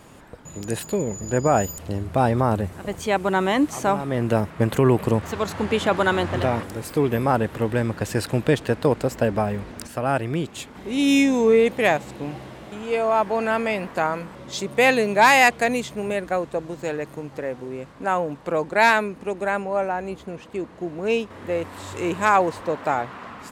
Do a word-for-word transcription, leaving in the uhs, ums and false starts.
Destul de bai, e bai mare. Aveți abonament? Sau? Abonament, da, pentru lucru. Se vor scumpi și abonamentele? Da, destul de mare problemă, că se scumpește tot, ăsta e baiul. Salarii mici. Iu, e prea scump. Eu abonament am și pe lângă aia că nici nu merg autobuzele cum trebuie. N-au un program, programul ăla nici nu știu cum e, deci e haos total.